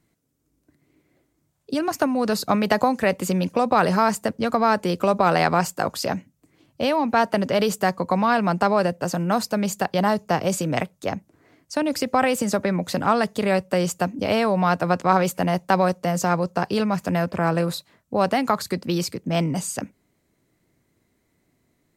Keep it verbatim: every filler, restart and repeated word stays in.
Ilmastonmuutos on mitä konkreettisimmin globaali haaste, joka vaatii globaaleja vastauksia. E U on päättänyt edistää koko maailman tavoitetason nostamista ja näyttää esimerkkiä. Se on yksi Pariisin sopimuksen allekirjoittajista ja E U-maat ovat vahvistaneet tavoitteen saavuttaa ilmastoneutraalius vuoteen kaksituhattaviisikymmentä mennessä.